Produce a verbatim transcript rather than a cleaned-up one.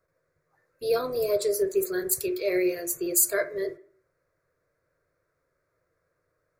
Beyond the edges of these landscaped areas, the escarpment